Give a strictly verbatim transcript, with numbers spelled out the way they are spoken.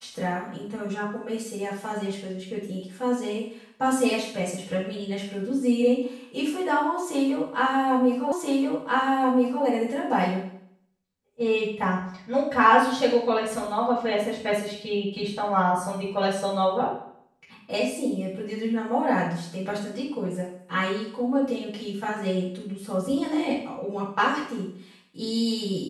extra, então eu já comecei a fazer as coisas que eu tinha que fazer, passei as peças para as meninas produzirem e fui dar um auxílio à minha, auxílio à minha colega de trabalho. Eita, no caso, chegou coleção nova, foi essas peças que, que estão lá, são de coleção nova? É sim, é pro Dia dos Namorados, tem bastante coisa. Aí, como eu tenho que fazer tudo sozinha, né, uma parte, e